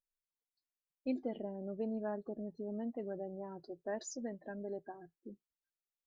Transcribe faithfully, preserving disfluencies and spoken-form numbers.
Il terreno veniva alternativamente guadagnato e perso da entrambe le parti.